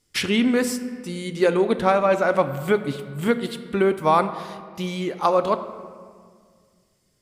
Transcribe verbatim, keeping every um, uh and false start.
geschrieben ist, die Dialoge teilweise einfach wirklich, wirklich blöd waren, die aber trotzdem